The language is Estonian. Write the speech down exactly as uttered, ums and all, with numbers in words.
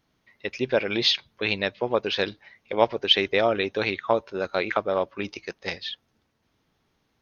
Et liberalism põhineb vabadusel ja vabaduse ideaali ei tohi kaotada ka igapäevapoliitikat tehes.